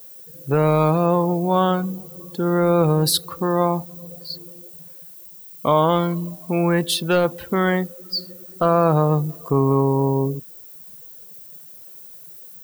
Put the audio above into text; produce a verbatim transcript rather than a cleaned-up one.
The wondrous cross on which the Prince of Glory